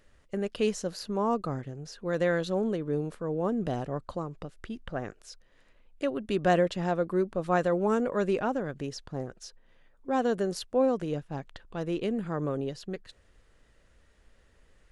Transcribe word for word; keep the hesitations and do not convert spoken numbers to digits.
In the case of small gardens, where there is only room for one bed or clump of peat plants, it would be better to have a group of either one or the other of these plants, rather than spoil the effect by the inharmonious mixture.